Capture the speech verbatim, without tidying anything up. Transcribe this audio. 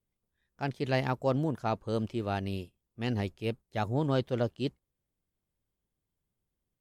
การคิดรายอากรมูลค่าเพิ่มที่ว่านี้แม้นให้เก็บจากหัวหน่วยธุรกิจ